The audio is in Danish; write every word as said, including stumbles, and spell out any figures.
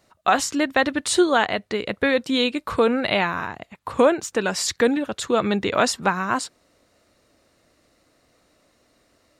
også lidt, hvad det betyder, at, at bøger de ikke kun er kunst eller skønlitteratur, men det er også varer.